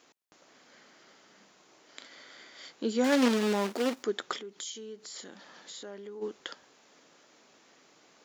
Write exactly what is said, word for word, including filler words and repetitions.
я не могу подключиться салют